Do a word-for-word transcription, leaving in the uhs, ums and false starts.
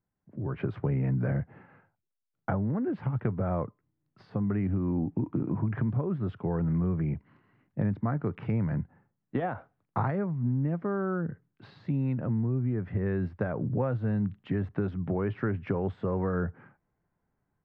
works its way in there. I want to talk about somebody who who composed the score in the movie, and it's Michael Kamen. Yeah. I have never seen a movie of his that wasn't just this boisterous Joel Silver